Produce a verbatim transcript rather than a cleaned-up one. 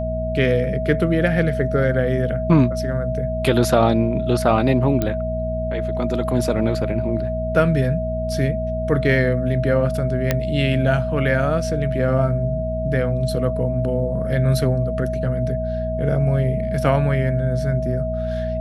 que, que tuvieras el efecto de la hidra, mm. básicamente. Que lo usaban, lo usaban en jungla. Ahí fue cuando lo comenzaron a usar en jungla. También, sí, porque limpiaba bastante bien. Y las oleadas se limpiaban de un solo combo en un segundo prácticamente. Era muy, estaba muy bien en ese sentido.